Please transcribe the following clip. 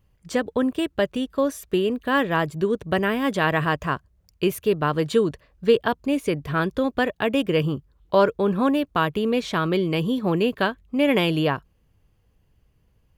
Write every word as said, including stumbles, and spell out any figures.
जब उनके पति को स्पेन का राजदूत बनाया जा रहा था, इसके बावजूद वे अपने सिद्धांतों पर अडिग रहीं और उन्होंने पार्टी में शामिल नहीं होने का निर्णय लिया।